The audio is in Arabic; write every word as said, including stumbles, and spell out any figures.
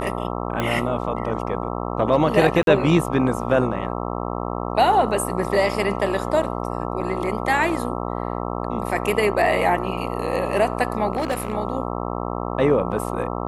انا انا افضل كده طالما كده لا كده كل بيس بالنسبه لنا يعني. اه بس بس في الاخر انت اللي اخترت هتقول اللي انت عايزه، مم. فكده يبقى يعني ارادتك موجودة في الموضوع. ايوه بس